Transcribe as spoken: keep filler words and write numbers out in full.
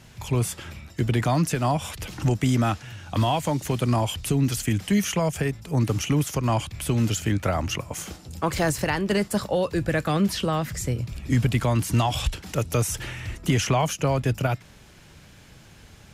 über die ganze Nacht, wobei man am Anfang der Nacht besonders viel Tiefschlaf hat und am Schluss der Nacht besonders viel Traumschlaf. Okay, es verändert sich auch über den ganzen Schlaf gesehen? Über die ganze Nacht. Das, das, die Schlafstadien treten